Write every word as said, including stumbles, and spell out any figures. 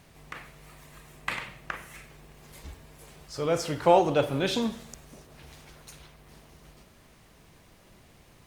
So let's recall the definition.